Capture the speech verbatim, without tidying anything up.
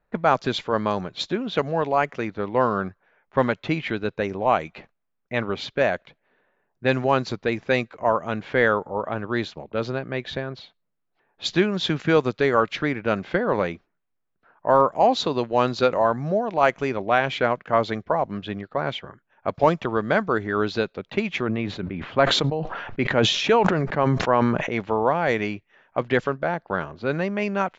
Think about this for a moment. Students are more likely to learn from a teacher that they like and respect than ones that they think are unfair or unreasonable. Doesn't that make sense? Students who feel that they are treated unfairly are also the ones that are more likely to lash out, causing problems in your classroom. A point to remember here is that the teacher needs to be flexible because children come from a variety of different backgrounds, and they may not